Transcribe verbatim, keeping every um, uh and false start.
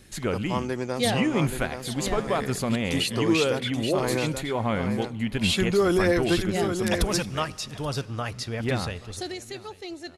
ago, Lee, you in fact, we spoke about this on air, you, were, you walked into your home, well, you didn't get to the front door. It was at night, it was at night, we have yeah. to say. It was so there's several things that